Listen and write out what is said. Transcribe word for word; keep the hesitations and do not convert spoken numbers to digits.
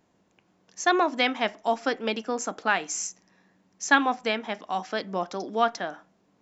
some of them have offered medical supplies some of them have offered bottled water